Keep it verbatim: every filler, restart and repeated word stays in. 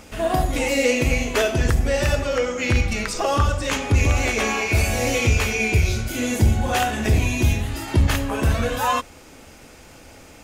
But this memory keeps haunting me. She gives me what I need when I'm alive.